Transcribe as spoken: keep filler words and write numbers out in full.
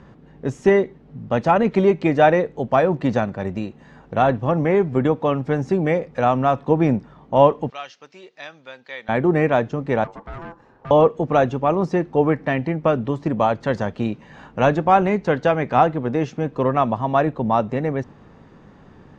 इससे बचाने के लिए किए जा रहे उपायों की जानकारी दी। राजभवन में वीडियो कॉन्फ्रेंसिंग में रामनाथ कोविंद और उपराष्ट्रपति एम वेंकैया नायडू ने राज्यों के राज्यपाल और उपराज्यपालों से कोविड उन्नीस पर दूसरी बार चर्चा की। राज्यपाल ने चर्चा में कहा कि प्रदेश में कोरोना महामारी को मात देने में